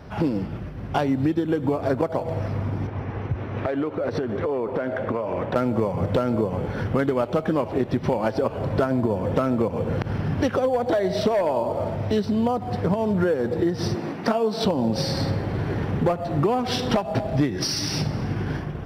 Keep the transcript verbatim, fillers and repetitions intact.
Hmm. I immediately go, I got up. I look, I said, oh, thank God, thank God, thank God. When they were talking of eighty-four, I said, oh, thank God, thank God. Because what I saw is not hundred, it's thousands. But God stopped this.